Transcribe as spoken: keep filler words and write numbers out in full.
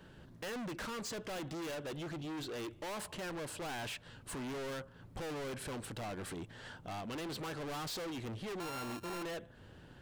and the concept idea that you could use a off-camera flash for your Polaroid film photography. Uh, my name is Michael Rosso. You can hear me on the internet